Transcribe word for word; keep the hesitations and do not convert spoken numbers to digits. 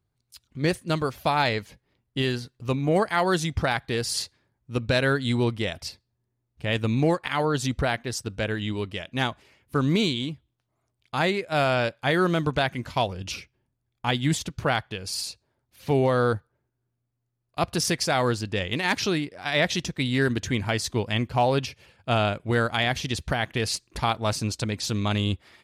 Myth number five is the more hours you practice, the better you will get. Okay, the more hours you practice, the better you will get. Now, for me, I uh, I remember back in college, I used to practice for up to six hours a day. And actually, I actually took a year in between high school and college uh, where I actually just practiced, taught lessons to make some money,